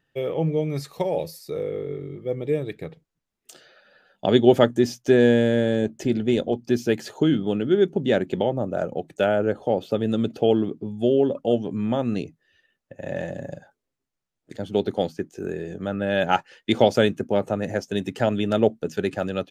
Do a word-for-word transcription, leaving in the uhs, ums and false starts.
Eh, omgångens chas, eh, vem är det, Rickard? Ja, vi går faktiskt eh, till V åttiosex sju och nu är vi på Bjerkebanan där och där chasar vi nummer tolv Wall of Money. Eh, det kanske låter konstigt, men eh, vi chasar inte på att han, hästen inte kan vinna loppet, för det kan ju naturligtvis